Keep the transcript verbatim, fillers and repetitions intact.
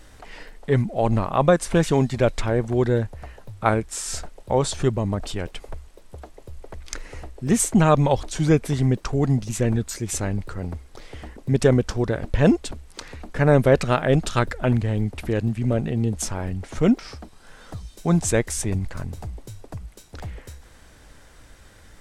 im Ordner Arbeitsfläche und die Datei wurde als ausführbar markiert. Listen haben auch zusätzliche Methoden, die sehr nützlich sein können. Mit der Methode append kann ein weiterer Eintrag angehängt werden, wie man in den Zeilen fünf und sechs sehen kann.